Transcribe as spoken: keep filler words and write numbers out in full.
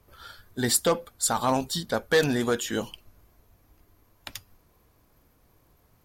Les stops, ça ralentit à peine les voitures.